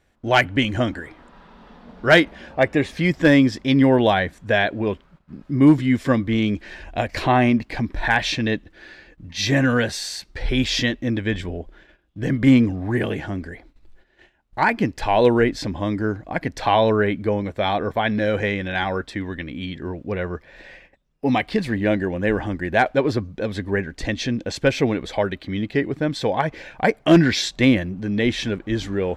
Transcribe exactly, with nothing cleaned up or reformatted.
like being hungry, right? Like there's few things in your life that will move you from being a kind, compassionate, generous, patient individual than being really hungry. I can tolerate some hunger. I could tolerate going without, or if I know, hey, in an hour or two we're going to eat or whatever. When my kids were younger, when they were hungry, that, that was a that was a greater tension, especially when it was hard to communicate with them. So I, I understand the nation of Israel